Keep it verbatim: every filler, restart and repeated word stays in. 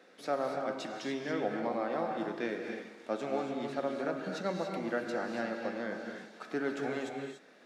사람은 집주인을 원망하여 이르되 나중 온 이 사람들은 한 시간밖에 일하지 아니하였거늘 그들을 종이